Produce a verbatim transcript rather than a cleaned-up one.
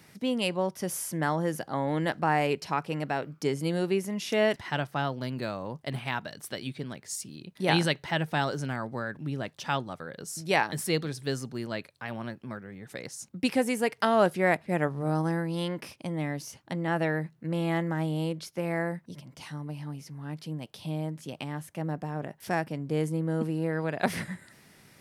being able to smell his own by talking about Disney movies and shit. Pedophile lingo and habits that you can like see. Yeah. And he's like, pedophile isn't our word. We like child lover is. Yeah. And Stabler's visibly like, I want to murder your face. Because he's like, oh, if you're, if you're at a roller rink and there's another man my age there, you can tell me how he's watching the kids. You ask him about a fucking Disney movie or whatever.